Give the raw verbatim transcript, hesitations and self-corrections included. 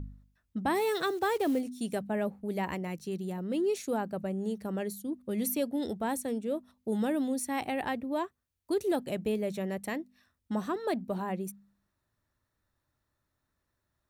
Bayan an ba da mulki ga farar hula a Najeriya, mun yi shugabanni kamar su Olusegun Obasanjo, Umaru Musa 'Yar'aduwa, Goodluck Ebele Jonathan, Muhammadu Buhari.